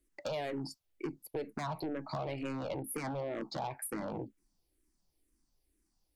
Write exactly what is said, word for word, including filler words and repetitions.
and it's with Matthew McConaughey and Samuel L. Jackson.